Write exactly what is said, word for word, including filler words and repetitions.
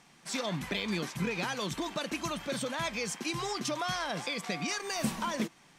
Premios, regalos, compartir con los personajes y mucho más. Este viernes al